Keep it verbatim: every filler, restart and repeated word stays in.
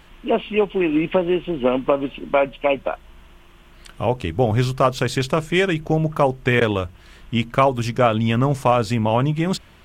E assim eu fui ali fazer esse exame para descartar. Ah, ok. Bom, o resultado sai sexta-feira e como cautela e caldo de galinha não fazem mal a ninguém,